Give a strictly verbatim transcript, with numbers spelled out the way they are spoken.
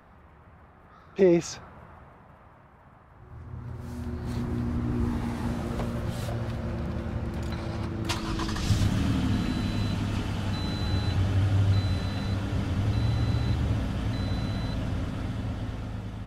Peace.